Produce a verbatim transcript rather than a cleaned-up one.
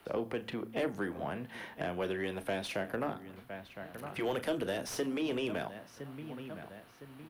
open to everyone, uh, whether you're in the fast track or not. If you want to come to that, send me an email. Send me an email.